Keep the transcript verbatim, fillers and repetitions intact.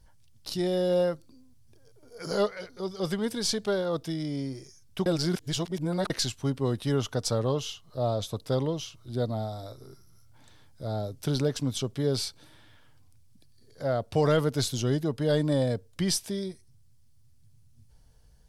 Και ο, ο, ο Δημήτρης είπε ότι του ελζήρθης είναι ένα έξις που είπε ο κύριος Κατσαρός α, στο τέλος, για να α, τρεις λέξεις με τις οποίες α, πορεύεται στη ζωή, η οποία είναι πίστη,